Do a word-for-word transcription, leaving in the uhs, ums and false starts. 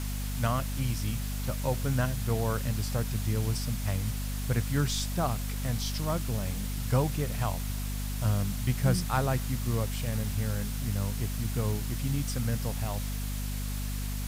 not easy to open that door and to start to deal with some pain. But if you're stuck and struggling, go get help. Um, because mm-hmm. I, like you, grew up, Shannon, here, and you know, if you go, if you need some mental health